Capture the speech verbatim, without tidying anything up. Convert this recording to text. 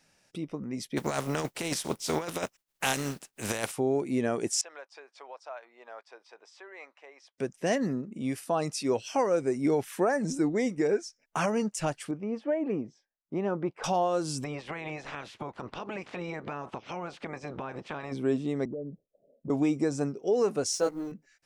people, these people have no case whatsoever. And therefore, you know, it's similar to, to what I, you know, to, to the Syrian case. But then you find to your horror that your friends, the Uyghurs, are in touch with the Israelis. You know, because the Israelis have spoken publicly about the horrors committed by the Chinese regime against the Uyghurs. And all of a sudden,